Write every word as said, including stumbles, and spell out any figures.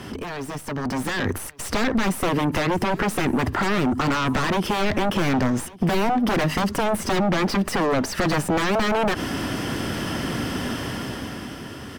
Irresistible desserts. Start by saving thirty-three percent with Prime on all body care and candles. Then get a fifteen stem bunch of tulips for just nine ninety-nine.